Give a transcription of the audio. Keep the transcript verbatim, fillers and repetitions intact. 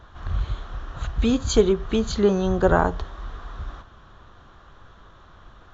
в питере пить ленинград